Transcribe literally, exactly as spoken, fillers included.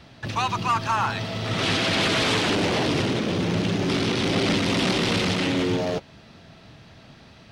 twelve o'clock high.